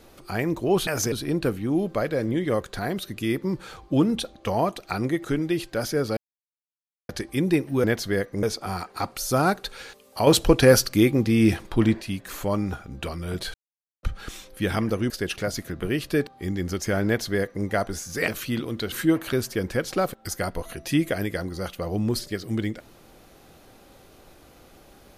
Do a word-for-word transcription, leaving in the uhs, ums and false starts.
ein großes Interview bei der New York Times gegeben und dort angekündigt, dass er seine in den U S-Netzwerken U S A absagt, aus Protest gegen die Politik von Donald Trump. Wir haben darüber Stage Classical berichtet. In den sozialen Netzwerken gab es sehr viel unter für Christian Tetzlaff. Es gab auch Kritik. Einige haben gesagt, warum muss jetzt unbedingt